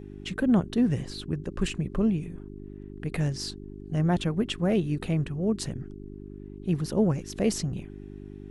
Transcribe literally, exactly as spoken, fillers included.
She could not do this with the push-me-pull-you, because no matter which way you came towards him, he was always facing you.